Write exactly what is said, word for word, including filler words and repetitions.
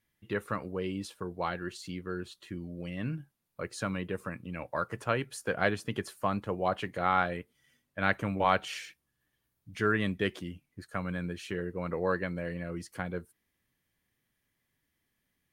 different ways for wide receivers to win, like so many different, you know, archetypes, that I just think it's fun to watch a guy, and I can watch Jurian Dickey, who's coming in this year, going to Oregon there. You know, he's kind of